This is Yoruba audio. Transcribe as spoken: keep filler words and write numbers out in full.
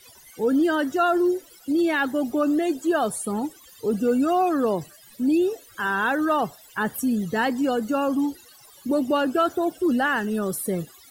Òní ọjọ́rú ní agogo méjì ọ̀sán òjò yóò rọ̀ ní àárọ̀ àti ìdájí ọjọ́rú. Gbogbo ọjọ́ tó kù láàrin ọ̀sẹ̀